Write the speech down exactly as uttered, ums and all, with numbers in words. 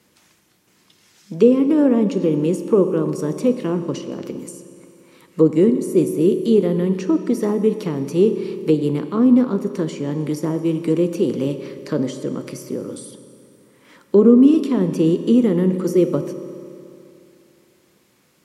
Değerli öğrencilerimiz, programımıza tekrar hoş geldiniz. Bugün sizi İran'ın çok güzel bir kenti ve yine aynı adı taşıyan güzel bir göleti ile tanıştırmak istiyoruz. Urumiye kenti İran'ın kuzeybatı